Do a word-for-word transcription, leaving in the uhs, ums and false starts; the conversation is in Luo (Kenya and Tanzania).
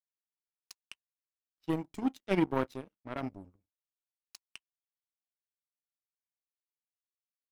Chieng' tuch ewi boche marambulu.